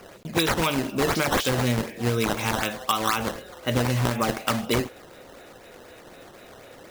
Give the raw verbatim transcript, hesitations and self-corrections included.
this one, this match doesn't really have a lot of, it doesn't have like a big